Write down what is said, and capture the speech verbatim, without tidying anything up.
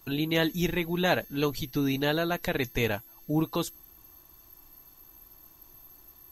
Lineal irregular, longitudinal a la carretera, Urcos